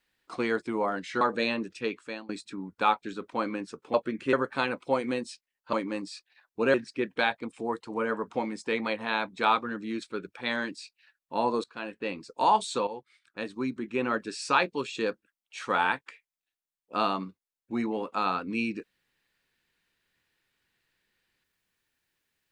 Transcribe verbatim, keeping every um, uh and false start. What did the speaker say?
clear through our insurance our van to take families to doctor's appointments, helping whatever kind of appointments, appointments, whatever, get back and forth to whatever appointments they might have, job interviews for the parents, all those kind of things. Also, as we begin our discipleship track, um, we will uh, need